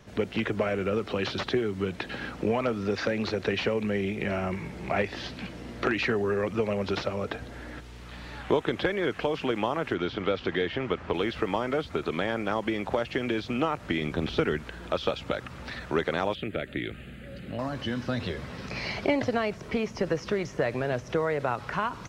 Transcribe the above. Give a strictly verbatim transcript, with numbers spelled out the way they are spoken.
But you could buy it at other places too. But one of the things that they showed me, um, I'm pretty sure we're the only ones that sell it. We'll continue to closely monitor this investigation, but police remind us that the man now being questioned is not being considered a suspect. Rick and Allison, back to you. All right, Jim, thank you. In tonight's Peace to the Street segment, a story about cops